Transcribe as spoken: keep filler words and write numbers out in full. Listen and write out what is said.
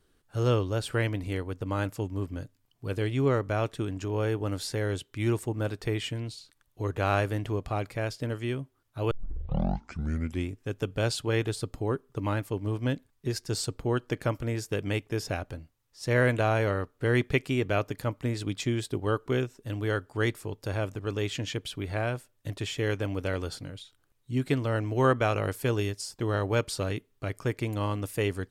Hello, Les Raymond here with The Mindful Movement. Whether you are about to enjoy one of Sarah's beautiful meditations or dive into a podcast interview, I would community that the best way to support The Mindful Movement is to support the companies that make this happen. Sarah and I are very picky about the companies we choose to work with, and we are grateful to have the relationships we have and to share them with our listeners. You can learn more about our affiliates through our website by clicking on the favorite